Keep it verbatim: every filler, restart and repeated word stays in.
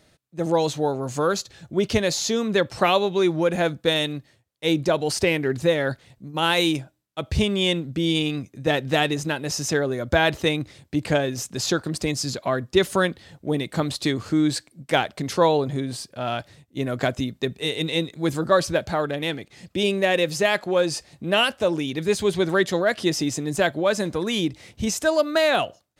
the roles were reversed, we can assume there probably would have been a double standard there. My opinion being that that is not necessarily a bad thing because the circumstances are different when it comes to who's got control and who's, uh, you know, got the, the in, in with regards to that power dynamic. Being that if Zach was not the lead, if this was with Rachel Recchia season and Zach wasn't the lead, he's still a male.